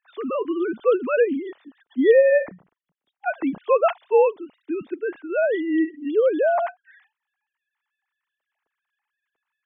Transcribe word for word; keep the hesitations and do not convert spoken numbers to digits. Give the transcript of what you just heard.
Soldado dois dois maranhenses. Que? Assim, toda foto, se você precisar ir e olhar.